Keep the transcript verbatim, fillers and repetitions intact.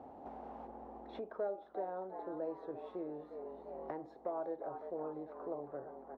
She crouched down to lace her shoes and spotted a four-leaf clover.